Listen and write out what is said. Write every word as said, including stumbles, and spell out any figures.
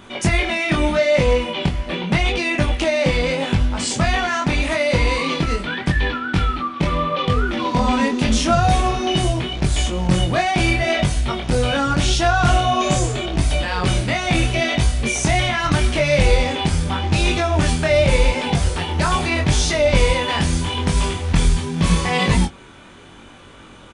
Take me away and make it okay. I swear I'll behave. I'm in control, so we're waiting. I put on a show. Now we're naked. They say I'm a kid. My ego is big. I don't give a shit. And